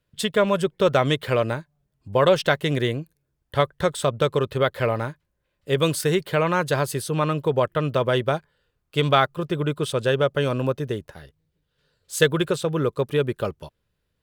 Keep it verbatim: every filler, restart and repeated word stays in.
ସୂଚୀକାମଯୁକ୍ତ ଦାମୀ ଖେଳନା, ବଡ଼ ଷ୍ଟାକିଂ ରିଙ୍ଗ୍, ଠକ୍ ଠକ୍ ଶବ୍ଦ କରୁଥିବା ଖେଳଣା, ଏବଂ ସେହି ଖେଳଣା ଯାହା ଶିଶୁମାନଙ୍କୁ ବଟନ୍ ଦବାଇବା କିମ୍ବା ଆକୃତିଗୁଡ଼ିକୁ ସଜାଇବା ପାଇଁ ଅନୁମତି ଦେଇଥାଏ, ସେଗୁଡ଼ିକ ସବୁ ଲୋକପ୍ରିୟ ବିକଳ୍ପ